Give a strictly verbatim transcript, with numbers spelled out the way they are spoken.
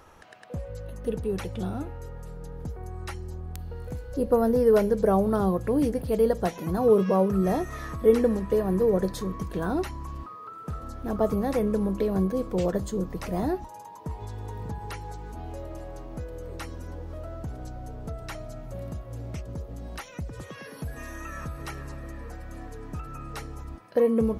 திருப்பி விட்டுக்கலாம். இப்போ வந்து இது வந்து ப்ரௌன் ஆகட்டும். இதுக்கு இடையில பார்த்தீங்கன்னா ஒரு பவுலில் ரெண்டு முட்டையை வந்து உடச்சி ஊற்றிக்கலாம். நான் பார்த்தீங்கன்னா ரெண்டு முட்டையை வந்து இப்போ உடச்சி ஊற்றிக்கிறேன். ரெண்டு முட்டை